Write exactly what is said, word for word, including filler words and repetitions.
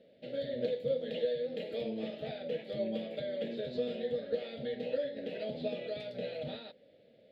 They put me in jail, called my wife and told my family, said, son, you're going to drive me to drinking if you don't stop driving that high.